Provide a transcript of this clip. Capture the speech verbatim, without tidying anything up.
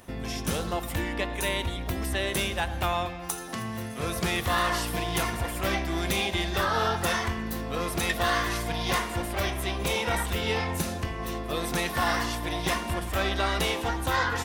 Wir stehen noch Flügelgeräte raus in den Tag. Weil's mich fast friert vor Freude und ich dich lobe. Weil's mich fast friert vor Freude, sing ich das Lied. Weil's mich fast friert vor Freude, lass ich von